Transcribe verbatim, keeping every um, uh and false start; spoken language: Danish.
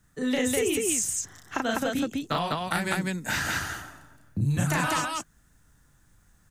Lessis har været forbi. Nå, no, no, I mean... No.